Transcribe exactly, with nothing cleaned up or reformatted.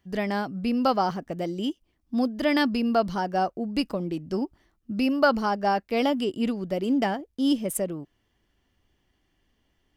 ಮುದ್ರಣ ಬಿಂಬವಾಹಕದಲ್ಲಿ ಮುದ್ರಣ ಬಿಂಬಭಾಗ ಉಬ್ಬಿಕೊಂಡಿದ್ದು, ಬಿಂಬಭಾಗ ಕೆಳಗೆ ಇರುವುದರಿಂದ ಈ ಹೆಸರು.